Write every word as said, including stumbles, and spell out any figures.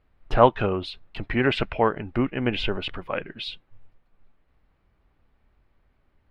telcos, computer support and boot image service providers.